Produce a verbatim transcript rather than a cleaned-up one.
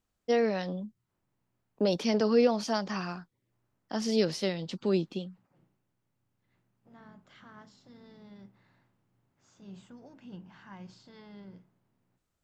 有些人每天都会用上它，但是有些人就不一定。那它是洗漱物品还是